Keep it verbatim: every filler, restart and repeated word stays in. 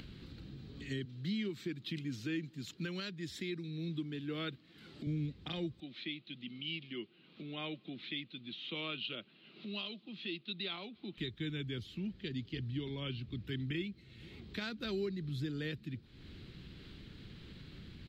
é, biofertilizantes. Não há de ser um mundo melhor um álcool feito de milho, um álcool feito de soja, um álcool feito de álcool, que é cana-de-açúcar e que é biológico também. Cada ônibus elétrico